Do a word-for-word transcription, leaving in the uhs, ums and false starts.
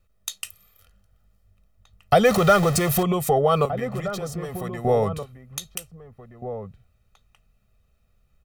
Aliko Dangote follow for one of the richest men for the world.